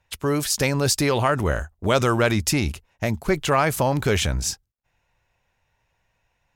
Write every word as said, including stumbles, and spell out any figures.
proof stainless steel hardware, weather-ready teak, and quick-dry foam cushions.